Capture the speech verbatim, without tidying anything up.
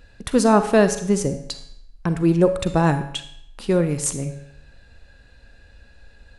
It was our first visit, and we looked about curiously.